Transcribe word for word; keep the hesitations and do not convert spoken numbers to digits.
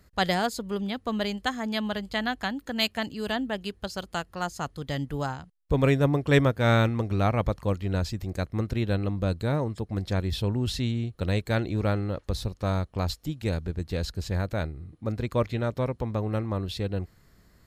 Padahal sebelumnya pemerintah hanya merencanakan kenaikan iuran bagi peserta kelas satu dan dua. Pemerintah mengklaim akan menggelar rapat koordinasi tingkat menteri dan lembaga untuk mencari solusi kenaikan iuran peserta kelas tiga B P J S Kesehatan. Menteri Koordinator Pembangunan Manusia dan